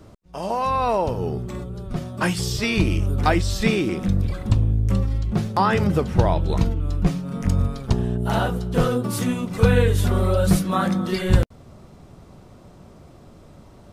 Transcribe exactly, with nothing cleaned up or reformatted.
Oh, I see, I see. I'm the problem. I've dug two graves for us, my dear.